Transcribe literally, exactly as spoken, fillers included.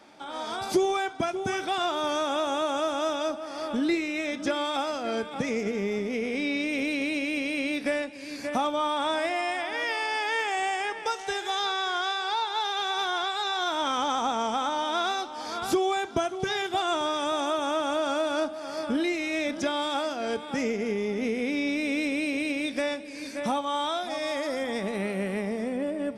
सुए बदगा लिए जाते हैं हवाएं बदगा, सुए बदगा लिए जाते हैं हवाएं